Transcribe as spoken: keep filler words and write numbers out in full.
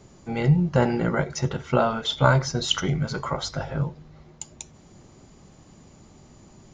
Min then erected a flow of flags and streamers across the hill.